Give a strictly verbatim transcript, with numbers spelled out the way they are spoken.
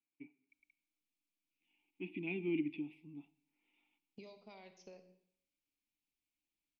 Ve final böyle bitiyor aslında. Yok artık.